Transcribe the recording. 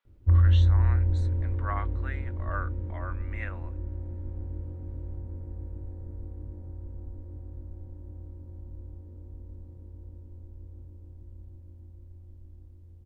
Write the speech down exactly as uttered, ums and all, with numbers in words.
Croissants and broccoli are our meal.